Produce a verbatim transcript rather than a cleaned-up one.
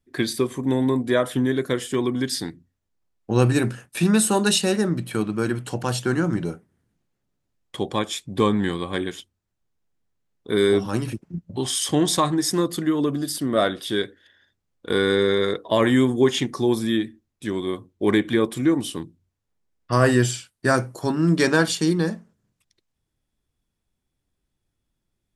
Christopher Nolan'ın diğer filmleriyle karıştırıyor olabilirsin. Olabilirim. Filmin sonunda şeyle mi bitiyordu? Böyle bir topaç dönüyor muydu? Topaç dönmüyordu, hayır. Ee, O hangi film? O son sahnesini hatırlıyor olabilirsin belki. Ee, Are you watching closely diyordu. O repliği hatırlıyor musun? Hayır. Ya konunun genel şeyi ne?